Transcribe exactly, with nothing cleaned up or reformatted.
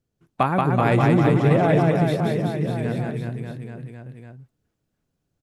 Pago mais de reais.